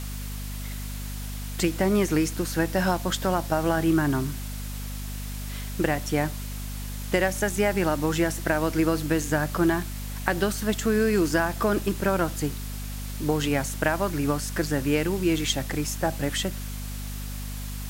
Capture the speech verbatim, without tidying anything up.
Čítanie z listu svätého apoštola Pavla Rimanom. Bratia, teraz sa zjavila Božia spravodlivosť bez zákona a dosvedčujú ju zákon i proroci. Božia spravodlivosť skrze vieru v Ježiša Krista pre všetkých.